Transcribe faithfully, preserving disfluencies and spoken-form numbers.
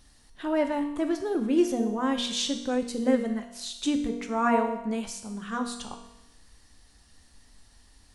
However, there was no reason why she should go to live in that stupid dry old nest on the housetop.